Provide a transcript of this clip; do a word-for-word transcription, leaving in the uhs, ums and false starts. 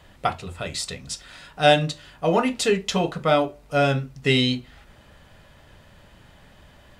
Battle of Hastings. And I wanted to talk about um, the